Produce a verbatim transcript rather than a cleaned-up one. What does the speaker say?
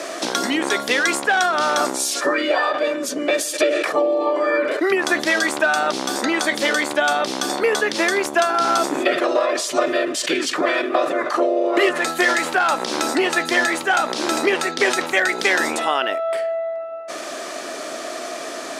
Music theory stuff! Scriabin's mystic chord! Music theory stuff! Music theory stuff! Music theory stuff! Nikolai Slanimsky's grandmother chord! Music theory stuff! Music theory stuff! Music, music theory theory! Tonic.